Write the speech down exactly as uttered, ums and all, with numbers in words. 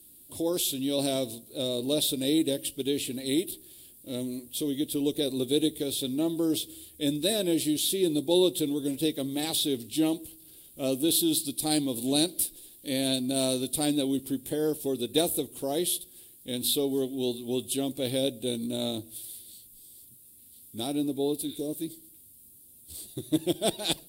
course, and you'll have uh, Lesson eight, Expedition eight. Um, so we get to look at Leviticus and Numbers. And then, as you see in the bulletin, we're going to take a massive jump. Uh, this is the time of Lent and uh, the time that we prepare for the death of Christ. And so we're, we'll we'll jump ahead and uh, not in the bulletin, Kathy?